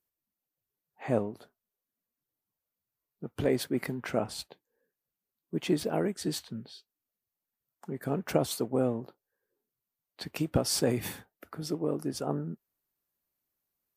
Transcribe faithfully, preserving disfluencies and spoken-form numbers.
held, the place we can trust, which is our existence. We can't trust the world to keep us safe because the world is un